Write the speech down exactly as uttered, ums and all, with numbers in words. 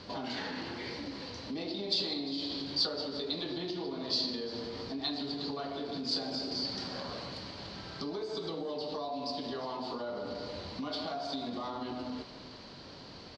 country. Making a change starts with the individual initiative and ends with a collective consensus. The list of the world's problems could go on forever, much past the environment,